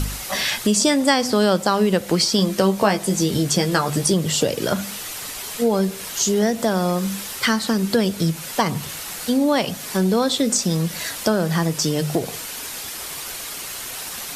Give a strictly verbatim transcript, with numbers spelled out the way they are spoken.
你现在所有遭遇的不幸都怪自己以前脑子进水了。我觉得他算对一半，因为很多事情都有它的结果。